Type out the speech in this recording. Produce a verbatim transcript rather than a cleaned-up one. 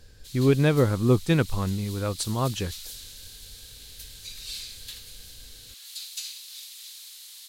You would never have looked in upon me without some object.